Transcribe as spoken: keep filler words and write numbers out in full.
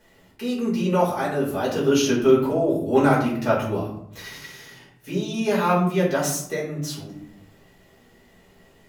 Gegen die noch eine weitere Schippe Corona-Diktatur. Wie haben wir das denn zu